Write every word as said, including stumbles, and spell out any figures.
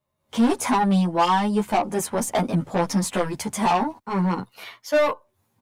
Can you tell me why you felt this was an important story to tell? Mm-hmm. So